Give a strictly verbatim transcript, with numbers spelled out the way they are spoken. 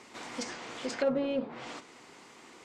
इस, इसका भी